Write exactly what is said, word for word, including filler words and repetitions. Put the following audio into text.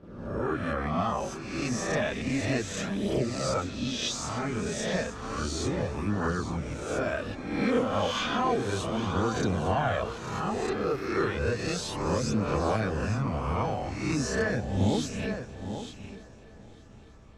Instead, his head peels on each side of his head, presumably where it would be fed. Now, how this would work in the wild? How would the theory that this wasn't a wild animal at all? Instead, most